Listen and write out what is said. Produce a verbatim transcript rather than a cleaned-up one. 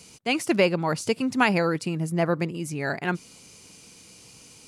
Thanks to Vegamour, sticking to my hair routine has never been easier, and I'm